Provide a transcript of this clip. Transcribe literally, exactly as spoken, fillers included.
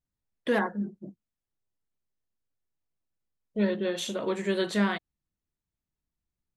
对啊，对对，是的，我就觉得这样。